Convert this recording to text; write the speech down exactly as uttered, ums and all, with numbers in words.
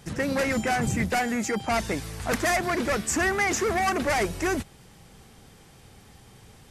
The thing where you're going to, don't lose your puppy. Okay, everybody got two minutes for water break. Good.